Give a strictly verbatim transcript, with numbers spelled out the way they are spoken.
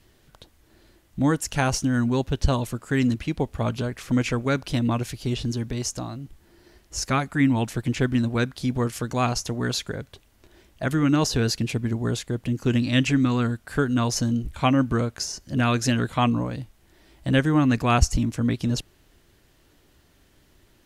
Moritz Kastner and Will Patel for creating the Pupil project, from which our webcam modifications are based on. Scott Greenwald for contributing the web keyboard for Glass to WearScript. Everyone else who has contributed to WearScript, including Andrew Miller, Kurt Nelson, Connor Brooks, and Alexander Conroy. And everyone on the Glass team for making this